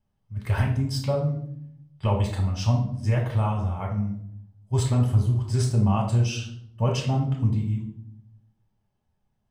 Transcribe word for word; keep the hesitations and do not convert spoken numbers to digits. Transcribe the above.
Mit Geheimdienstlern, glaube ich, kann man schon sehr klar sagen, Russland versucht systematisch, Deutschland und die